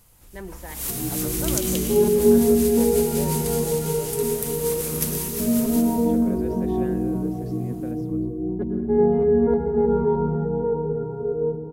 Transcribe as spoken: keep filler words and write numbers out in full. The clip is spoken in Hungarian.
Nem muszáj. És akkor az összes, az összes színész beleszólt.